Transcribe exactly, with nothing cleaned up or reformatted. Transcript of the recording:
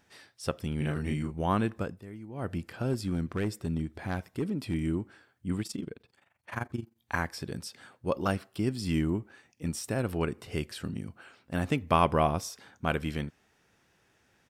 something you never knew you wanted, but there you are. Because you embrace the new path given to you, you receive it. Happy accidents, what life gives you instead of what it takes from you. And I think Bob Ross might have even